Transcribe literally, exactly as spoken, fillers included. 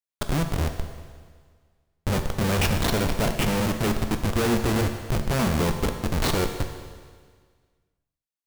Exclamation satisfaction indicates that the grade the risk performed will insert